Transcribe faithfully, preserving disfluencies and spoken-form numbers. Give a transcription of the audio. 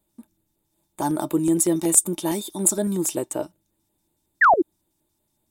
Dann abonnieren Sie am besten gleich unseren Newsletter.